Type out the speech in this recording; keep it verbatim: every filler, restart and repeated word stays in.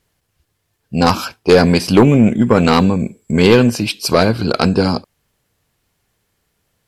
Nach der misslungenen Übernahme mehren sich Zweifel an der